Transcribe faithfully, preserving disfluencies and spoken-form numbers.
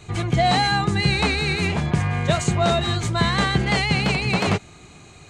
Can tell me just what is my